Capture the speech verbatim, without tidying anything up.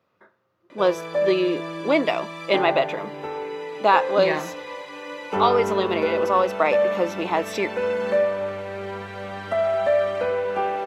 was the window in my bedroom. That was yeah. always illuminated. It was always bright because we had steer.